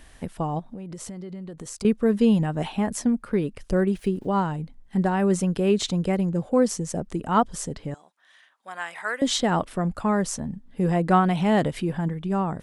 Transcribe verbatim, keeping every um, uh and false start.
Nightfall, we descended into the steep ravine of a handsome creek thirty feet wide, and I was engaged in getting the horses up the opposite hill, when I heard a shout from Carson, who had gone ahead a few hundred yards.